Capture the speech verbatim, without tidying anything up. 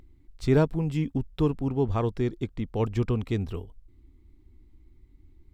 চেরাপুঞ্জি উত্তর পূর্ব ভারতের একটি পর্যটন কেন্দ্র।